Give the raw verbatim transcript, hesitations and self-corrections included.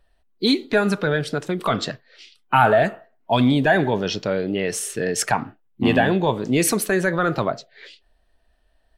I pieniądze pojawiają się na twoim koncie. Ale oni nie dają głowy, że to nie jest scam. Nie mm. dają głowy. Nie są w stanie zagwarantować.